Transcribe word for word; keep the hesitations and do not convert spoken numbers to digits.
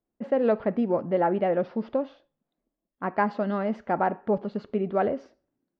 ¿Es el objetivo de la vida de los justos? ¿Acaso no es cavar pozos espirituales?